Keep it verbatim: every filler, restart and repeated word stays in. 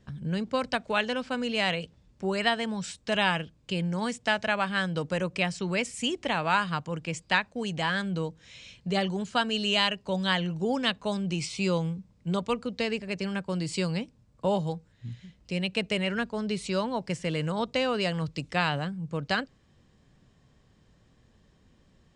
No importa cuál de los familiares pueda demostrar que no está trabajando, pero que a su vez sí trabaja porque está cuidando de algún familiar con alguna condición, no porque usted diga que tiene una condición, ¿eh? Ojo, uh-huh. tiene que tener una condición o que se le note o diagnosticada, importante.